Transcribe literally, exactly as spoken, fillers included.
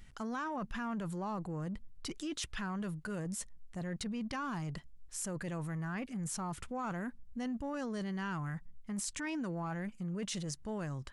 Allow a pound of logwood to each pound of goods that are to be dyed. Soak it overnight in soft water, then boil it an hour, and strain the water in which it is boiled.